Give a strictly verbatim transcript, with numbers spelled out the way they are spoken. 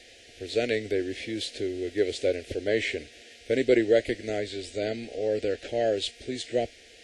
presenting, they refuse to uh, give us that information. If anybody recognizes them or their cars, please drop